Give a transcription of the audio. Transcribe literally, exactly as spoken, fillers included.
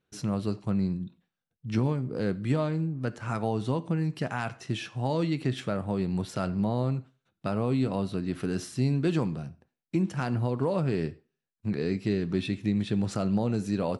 آزاد کنین، بیاین و تقاضا کنین که ارتش‌های کشورهای مسلمان برای آزادی فلسطین بجنبند. این تنها راهه که به شکلی میشه مسلمان زیر آتش